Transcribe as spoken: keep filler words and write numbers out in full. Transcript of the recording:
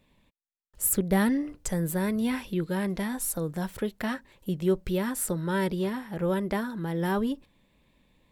Sudan, Tanzania, Uganda, South Africa, Ethiopia, Somalia, Rwanda, Malawi,